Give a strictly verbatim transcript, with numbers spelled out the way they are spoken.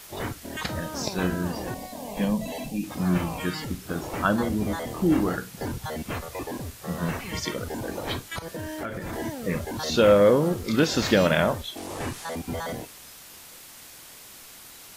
That says, don't hate me just because I'm a little cooler. Mm-hmm. You see what I did there, don't you? Okay, anyway, so this is going out.